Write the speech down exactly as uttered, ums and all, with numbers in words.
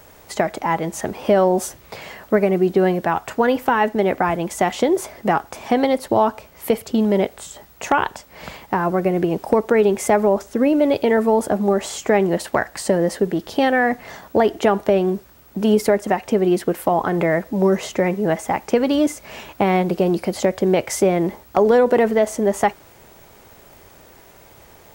start to add in some hills. We're going to be doing about twenty-five minute riding sessions, about ten minutes walk, fifteen minutes trot. Uh, we're going to be incorporating several three minute intervals of more strenuous work. So this would be canter, light jumping. These sorts of activities would fall under more strenuous activities. And again, you can start to mix in a little bit of this in the second